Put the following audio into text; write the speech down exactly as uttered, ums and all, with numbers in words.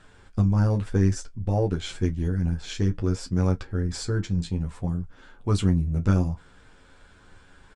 A mild-faced, baldish figure in a shapeless military surgeon's uniform was ringing the bell.